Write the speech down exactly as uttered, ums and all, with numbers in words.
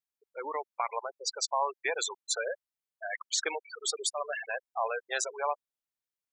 Europarlament dneska schválil dvě rezoluce. K Blízkému východu se dostaneme hned, ale mě zaujala